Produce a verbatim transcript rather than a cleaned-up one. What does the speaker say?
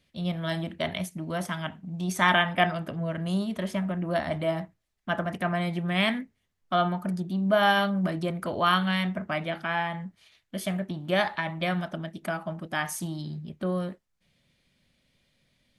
ingin melanjutkan S dua sangat disarankan untuk murni. Terus yang kedua ada matematika manajemen. Kalau mau kerja di bank, bagian keuangan, perpajakan. Terus yang ketiga ada matematika komputasi. Itu